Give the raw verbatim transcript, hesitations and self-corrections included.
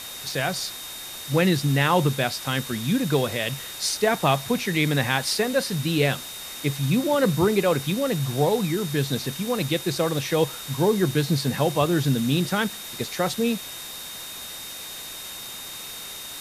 success, when is now the best time for you to go ahead, step up, put your name in the hat, send us a D M. If you want to bring it out, if you want to grow your business, if you want to get this out on the show, grow your business and help others in the meantime, because trust me,